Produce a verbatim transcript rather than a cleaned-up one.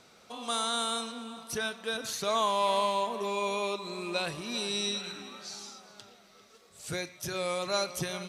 منطق سار اللهیست فطرت